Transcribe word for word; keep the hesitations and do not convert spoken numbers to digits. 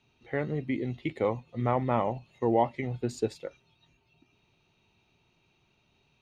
apparently beaten Tico, a Mau Mau, for walking with his sister.